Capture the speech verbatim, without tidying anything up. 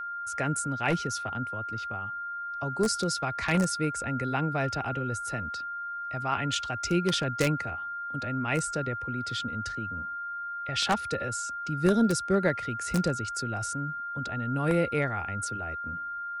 des ganzen Reiches verantwortlich war. Augustus war keineswegs ein gelangweilter Adoleszent. Er war ein strategischer Denker und ein Meister der politischen Intrigen. Er schaffte es, die Wirren des Bürgerkriegs hinter sich zu lassen und eine neue Ära einzuleiten.